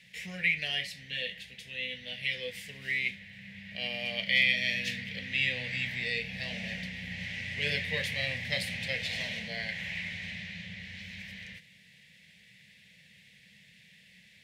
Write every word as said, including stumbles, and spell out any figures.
pretty nice mix between the Halo three uh, and Emil E V A helmet, with of course my own custom touches on the back.